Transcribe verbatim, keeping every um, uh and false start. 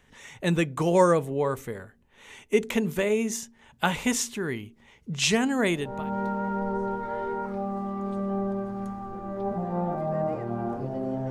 and the gore of warfare. It conveys a history generated by